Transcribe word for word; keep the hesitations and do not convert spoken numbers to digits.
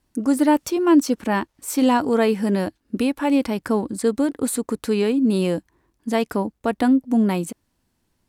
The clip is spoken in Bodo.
गुजराती मानसिफ्रा सिला उरायहोनो बे फालिथायखौ जोबोद उसुखुथुयै नेयो, जायखौ पतंग बुंनाय जायो।